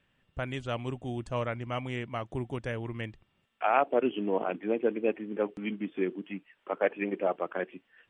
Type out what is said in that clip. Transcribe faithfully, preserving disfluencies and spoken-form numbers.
pane zvamuri kutaura nemamwe makurukota ehurumende? Ah, pari zvino handina chandingati ndingakuvimbise kuti pakati renge taa pakati.